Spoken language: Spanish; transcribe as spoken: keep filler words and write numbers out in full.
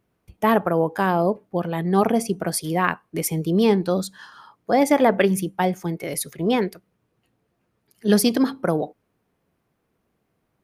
Estar provocado por la no reciprocidad de sentimientos puede ser la principal fuente de sufrimiento. Los síntomas provocan